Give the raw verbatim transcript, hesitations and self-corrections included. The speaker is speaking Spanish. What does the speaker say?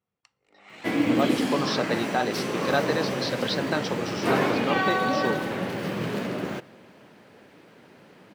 Varios conos satelitales y cráteres se presentan sobre sus flancos norte y sur.